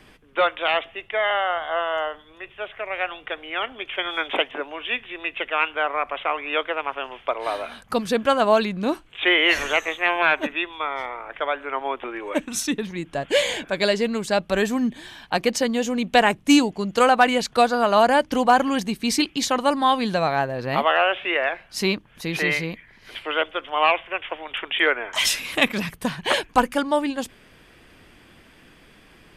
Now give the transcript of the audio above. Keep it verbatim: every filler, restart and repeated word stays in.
Doncs estic uh, mig descarregant un camió, mig fent un ensaig de músics i mig acabant de repassar el guió que demà fem parlada. Com sempre de bòlit, no? Sí, nosaltres anem a vivim a, a cavall d'una moto, diuen. Sí, és veritat, perquè la gent no ho sap, però és un, aquest senyor és un hiperactiu, controla diverses coses alhora, trobar-lo és difícil i sort del mòbil de vegades, eh? A vegades sí, eh? Sí, sí, sí, sí. sí. Ens posem tots malalts però ens funciona. Sí, exacte, perquè el mòbil no es